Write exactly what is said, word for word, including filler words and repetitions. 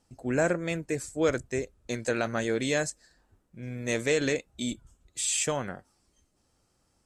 particularmente fuerte entre las mayorías Ndebele y Shona.